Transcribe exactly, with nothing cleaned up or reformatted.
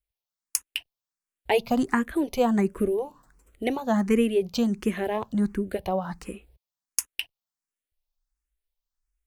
Aikari a kauntĩ ya Nakuru nĩ magathĩrĩirie Jane Kĩhara nĩ ũtungata wake.